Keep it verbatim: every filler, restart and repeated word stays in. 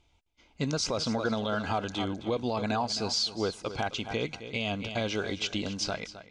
In this lesson, we're going to learn how to do weblog analysis with Apache Pig and Azure H D Insight.